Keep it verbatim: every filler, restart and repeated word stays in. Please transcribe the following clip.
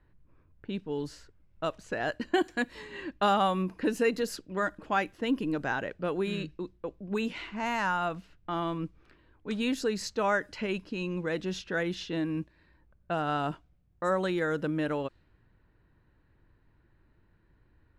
people's upset um, because they just weren't quite thinking about it. But we mm. we have um, we usually start taking registration uh, earlier, the middle.